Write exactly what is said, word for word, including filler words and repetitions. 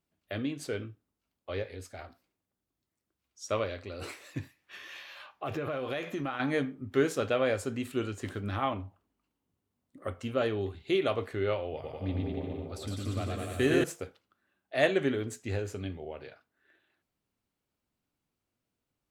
er min søn, og jeg elsker ham. Så var jeg glad. Og der var jo rigtig mange bøsser, der var jeg så lige flyttet til København. Og de var jo helt op at køre over min mor, og synes, hun var den fedeste. Alle ville ønske, de havde sådan en mor der.